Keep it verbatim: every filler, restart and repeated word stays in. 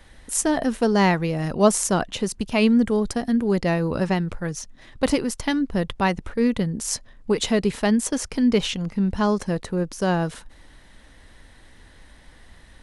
Elsa of Valeria was such as became the daughter and widow of emperors, but it was tempered by the prudence which her defenceless condition compelled her to observe.